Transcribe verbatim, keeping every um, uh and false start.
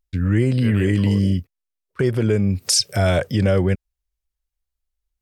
really, really, really prevalent, uh, you know, when